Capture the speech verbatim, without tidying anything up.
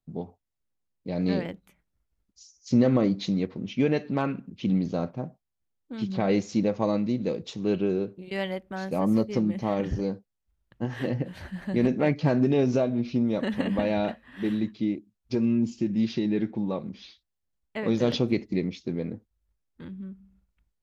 bu. Yani Evet. sinema için yapılmış. Yönetmen filmi zaten. Hı hı. Hikayesiyle falan değil de açıları, işte Yönetmensiz anlatım filmi. tarzı. Yönetmen kendine özel bir film yapmış. Hani bayağı belli ki canının istediği şeyleri kullanmış. O Evet yüzden evet. çok etkilemişti beni. Hı hı.